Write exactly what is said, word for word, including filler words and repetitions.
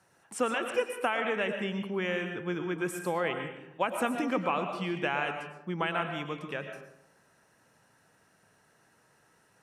So let's get started, I think, with, with, with the story. What's something about you that we might not be able to get